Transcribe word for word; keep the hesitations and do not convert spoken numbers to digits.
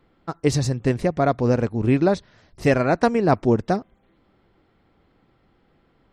esa sentencia para poder recurrirlas? ¿Cerrará también la puerta